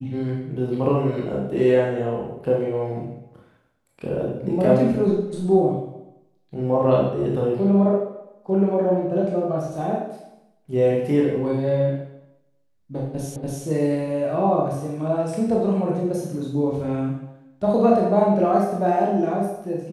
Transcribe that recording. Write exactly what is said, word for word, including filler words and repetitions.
مم. بتتمرن قد ايه يعني، او كام يوم؟ قد مرتين في كام؟ الاسبوع. مرة قد ايه طيب؟ كل مره كل مره من ثلاث لاربع ساعات. يا كتير اوي. وبس بس اه آه، بس ما اصل انت بتروح مرتين بس في الاسبوع، فتاخد وقتك بقى. انت لو عايز تبقى اقل، لو عايز